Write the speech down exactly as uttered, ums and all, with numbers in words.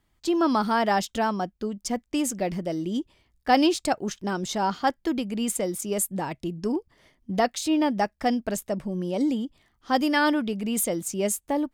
ಪಶ್ಚಿಮ ಮಹಾರಾಷ್ಟ್ರ ಮತ್ತು ಛತ್ತೀಸ್‌ಗಢದಲ್ಲಿ ಕನಿಷ್ಠ ಉಷ್ಣಾಂಶ ಹತ್ತು ಡಿಗ್ರಿ ಸೆಲ್ಸಿಯಸ್ ದಾಟಿದ್ದು, ದಕ್ಷಿಣ ದಖ್ಖನ್ ಪ್ರಸ್ಥಭೂಮಿಯಲ್ಲಿ ಹದಿನಾರು ಡಿಗ್ರಿ ಸೆಲ್ಸಿಯಸ್ ತಲುಪಿದೆ.